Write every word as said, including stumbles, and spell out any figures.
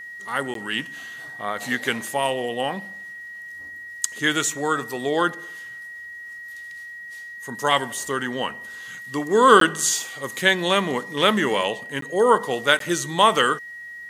I will read, uh, if you can follow along. Hear this word of the Lord from Proverbs thirty-one. The words of King Lemuel, an oracle that his mother